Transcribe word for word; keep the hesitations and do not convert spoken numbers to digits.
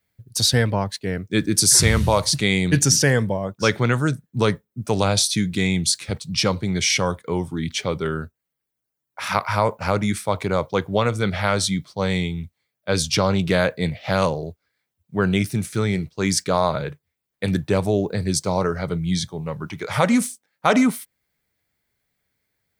It's a sandbox game. It, it's a sandbox game. It's a sandbox. Like whenever like the last two games kept jumping the shark over each other, how how how do you fuck it up? Like one of them has you playing as Johnny Gat in Hell, where Nathan Fillion plays God, and the devil and his daughter have a musical number together. How do you how do you